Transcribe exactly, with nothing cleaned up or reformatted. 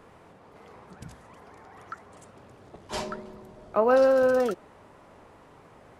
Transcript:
Oh, wait, wait, wait, wait.